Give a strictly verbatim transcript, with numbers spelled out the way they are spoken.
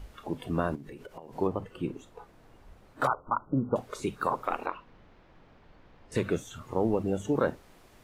Jotkut mäntit alkoivat kiusata. Kasva isoksi, kakara! Sekös rouvani ja sure?